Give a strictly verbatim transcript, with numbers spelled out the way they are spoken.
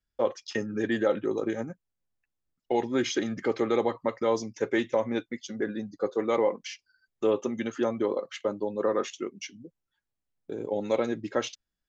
Artık kendileri ilerliyorlar yani. Orada da işte indikatörlere bakmak lazım. Tepeyi tahmin etmek için belli indikatörler varmış. Dağıtım günü falan diyorlarmış. Ben de onları araştırıyordum şimdi. Ee, onlar hani birkaç